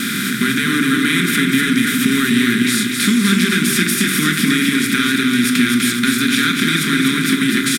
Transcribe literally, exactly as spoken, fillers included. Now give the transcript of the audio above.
where they would remain for nearly four years. two hundred sixty-four Canadians died in these camps, as the Japanese were known to be